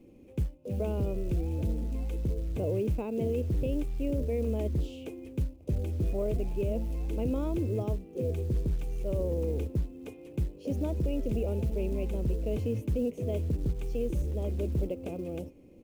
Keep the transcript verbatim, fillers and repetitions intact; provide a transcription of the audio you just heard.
from the Uy family. Thank you very much for the gift. My mom loved it. So she's not going to be on frame right now because she thinks that she's not good for the camera.